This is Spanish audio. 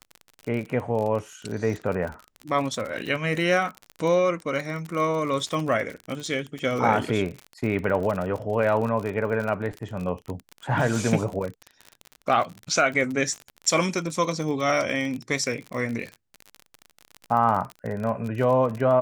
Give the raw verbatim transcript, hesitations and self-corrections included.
¿Qué, qué juegos de historia? Vamos a ver, yo me iría por, por ejemplo, los Tomb Raider. No sé si has escuchado de Ah, ellos. sí, sí, pero bueno, yo jugué a uno que creo que era en la PlayStation dos, tú. O sea, el último que jugué. Claro, o sea, que des- solamente te enfocas en jugar en P C hoy en día. Ah, eh, no, yo, yo